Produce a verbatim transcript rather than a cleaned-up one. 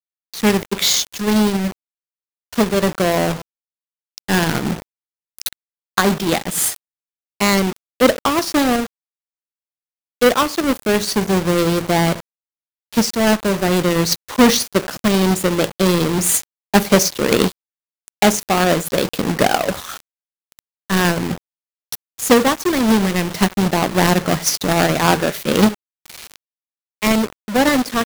sort of extreme political um, ideas. And it also it also refers to the way that historical writers push the claims and the aims of history as far as they can go. Um, so that's what I mean when I'm talking about radical historiography. And what I'm talking